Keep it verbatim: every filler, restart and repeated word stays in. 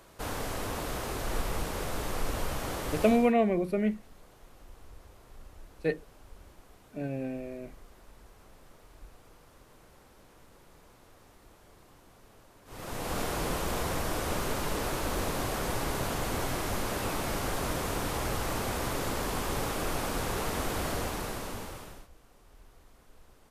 Está muy bueno, me gusta a mí. Sí. Eh...